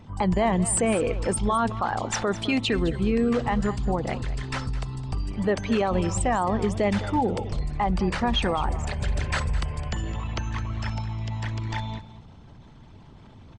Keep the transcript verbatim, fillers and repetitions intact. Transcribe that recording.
and then save as log files for future review and reporting. The P L E cell is then cooled and depressurized.